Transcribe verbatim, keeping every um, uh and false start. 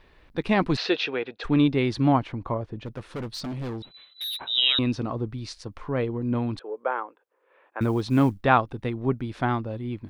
The camp was situated twenty days' march from Carthage at the foot of some hills. Lions and other beasts of prey were known to abound, and there was no doubt that they would be found that evening.